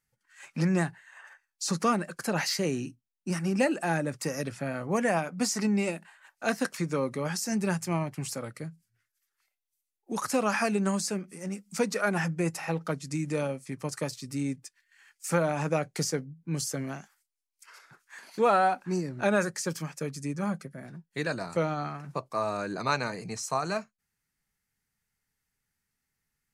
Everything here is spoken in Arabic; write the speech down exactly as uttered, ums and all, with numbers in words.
لأن سلطان اقترح شيء يعني لا الآلة بتعرفه ولا بس لأني أثق في ذوقه وأحس عندنا اهتمامات مشتركة، واقترح لأنه سم يعني فجأة أنا حبيت حلقة جديدة في بودكاست جديد، فهذا كسب مستمع وأنا كسبت محتوى جديد وهكذا يعني. إيه لا لا ف... فق الأمانة يعني الصالة